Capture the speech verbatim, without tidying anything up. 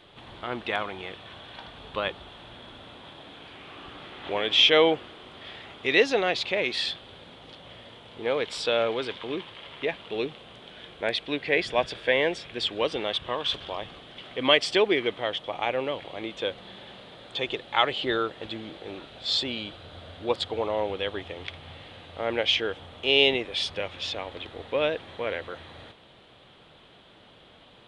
I'm doubting it, but wanted to show it is a nice case. You know, it's uh, was it blue? Yeah, blue. Nice blue case, lots of fans. This was a nice power supply. It might still be a good power supply. I don't know. I need to take it out of here and do and see what's going on with everything. I'm not sure if any of this stuff is salvageable, but whatever.